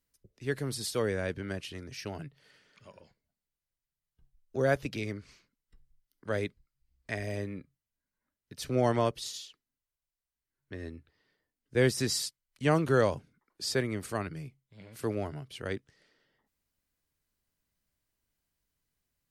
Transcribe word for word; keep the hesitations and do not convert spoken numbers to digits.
here comes the story that I've been mentioning to Sean. Uh-oh. We're at the game, right? And it's warm-ups. And there's this young girl sitting in front of me mm-hmm. for warm-ups, right?